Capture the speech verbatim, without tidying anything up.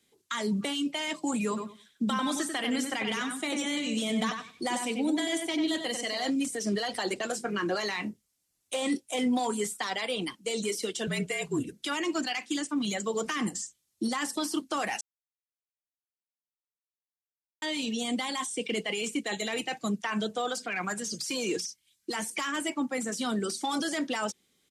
al veinte de julio vamos a estar en nuestra gran feria de vivienda, la segunda de este año y la tercera de la administración del alcalde Carlos Fernando Galán, en el Movistar Arena, del dieciocho al veinte de julio. ¿Qué van a encontrar aquí las familias bogotanas? Las constructoras de vivienda de la Secretaría Distrital del Hábitat, contando todos los programas de subsidios, las cajas de compensación, los fondos de empleados